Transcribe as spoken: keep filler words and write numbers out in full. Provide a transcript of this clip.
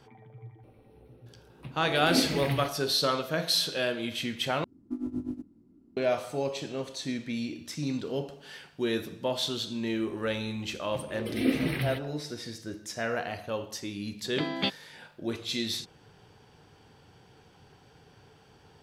Hi guys, welcome back to Sound Effects um, YouTube channel. We are fortunate enough to be teamed up with Boss's new range of M D P pedals. This is the Terra Echo T E two, which is